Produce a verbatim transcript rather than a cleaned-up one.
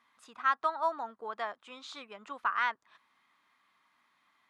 其他东欧盟国的军事援助法案。